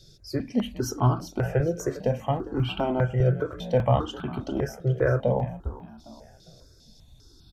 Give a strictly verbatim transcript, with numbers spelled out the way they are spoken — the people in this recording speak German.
Südlich des Orts befindet sich der Frankensteiner Viadukt der Bahnstrecke Dresden–Werdau.